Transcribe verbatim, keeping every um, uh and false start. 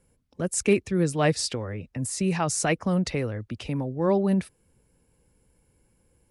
Let's skate through his life story and see how Cyclone Taylor became a whirlwind